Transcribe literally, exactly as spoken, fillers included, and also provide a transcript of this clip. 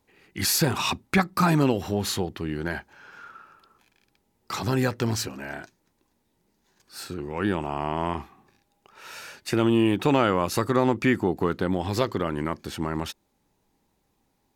せんはっぴゃっかいめの放送というね、かなりやってますよね。すごいよな。ちなみに都内は桜のピークを越えてもう葉桜になってしまいました。